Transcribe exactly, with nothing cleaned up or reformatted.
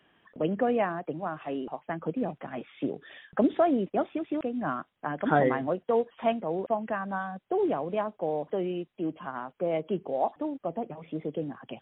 永居啊，定話係學生，佢都有介紹，咁所以有少少驚訝啊！咁同埋我亦都聽到坊間啦，都有呢一個對調查嘅結果，都覺得有少少驚訝嘅。